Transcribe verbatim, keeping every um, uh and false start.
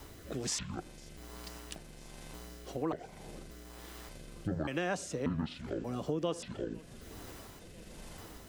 故事，好難。因為咧一寫嘅時候，我有好多時候